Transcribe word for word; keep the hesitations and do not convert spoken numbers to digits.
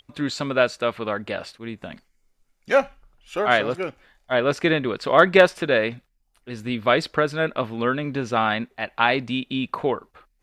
through some of that stuff with our guest. What do you think? Yeah, sure. All right, sounds good. All right, let's get into it. So our guest today is the Vice President of Learning Design at I D E Corp.